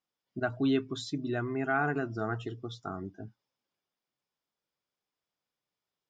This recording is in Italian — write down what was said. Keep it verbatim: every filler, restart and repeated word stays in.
Da cui è possibile ammirare la zona circostante.